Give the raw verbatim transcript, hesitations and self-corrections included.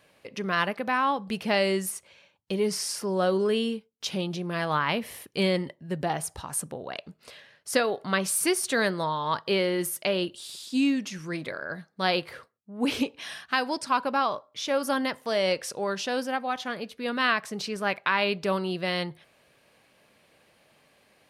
dramatic about because it is slowly changing my life in the best possible way. So my sister-in-law is a huge reader. Like we, I will talk about shows on Netflix or shows that I've watched on H B O Max. And she's like, I don't even,